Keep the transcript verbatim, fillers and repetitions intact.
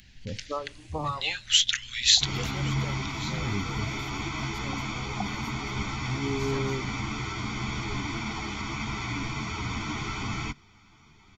Неустройство.